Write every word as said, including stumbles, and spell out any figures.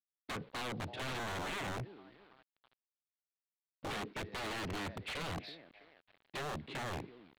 But by the time I knew, if they had half a chance, they would kill you.